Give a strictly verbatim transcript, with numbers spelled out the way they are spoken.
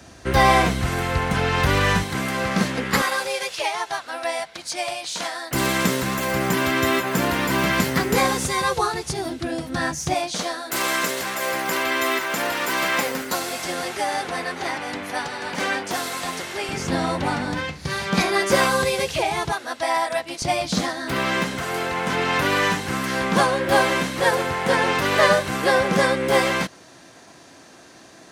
I never said I wanted to improve my station, and I'm only doing good when I'm having fun, and I don't have to please no one, and I don't even care about my bad reputation. Oh no, no, no, no, no, no, no.